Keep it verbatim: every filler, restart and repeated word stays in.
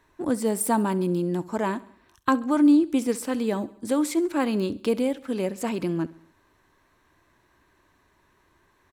मुअज्जम-जामानीनि नखरा आकबरनि बिजिरसालियाव जौसिन फारिनि गेदेर फोलेर जाहैदोंमोन।